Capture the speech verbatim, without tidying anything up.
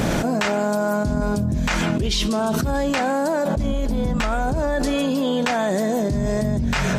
विश्मा खया तेरे मारिला